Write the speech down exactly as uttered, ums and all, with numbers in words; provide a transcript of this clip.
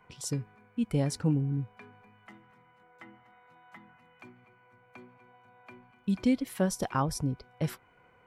i deres kommune. I dette første afsnit af